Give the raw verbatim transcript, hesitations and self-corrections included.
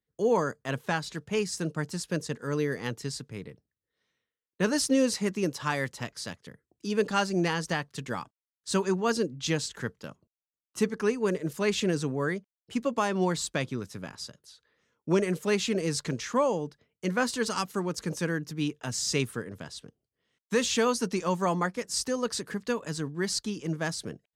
or at a faster pace than participants had earlier anticipated. Now, this news hit the entire tech sector, even causing NASDAQ to drop. So it wasn't just crypto. Typically, when inflation is a worry, people buy more speculative assets. When inflation is controlled, investors opt for what's considered to be a safer investment. This shows that the overall market still looks at crypto as a risky investment,